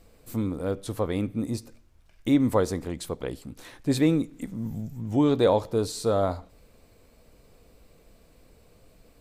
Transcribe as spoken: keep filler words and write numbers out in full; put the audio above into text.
äh, zu verwenden, ist ebenfalls ein Kriegsverbrechen. Deswegen wurde auch das äh,